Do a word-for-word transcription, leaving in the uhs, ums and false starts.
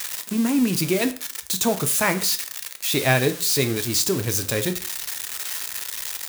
We may meet again, to talk of thanks," she added, seeing that he still hesitated.